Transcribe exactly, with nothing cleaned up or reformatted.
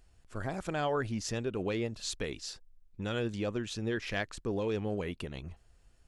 For half an hour he sent it away into space, none of the others in their shacks below him awakening.